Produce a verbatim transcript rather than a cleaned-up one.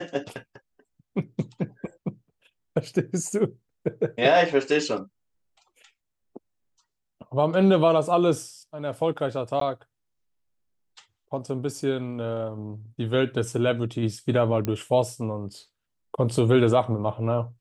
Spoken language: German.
Verstehst du? Ja, ich verstehe schon. Aber am Ende war das alles ein erfolgreicher Tag. Konnte ein bisschen ähm, die Welt der Celebrities wieder mal durchforsten und konnte so wilde Sachen machen, ne?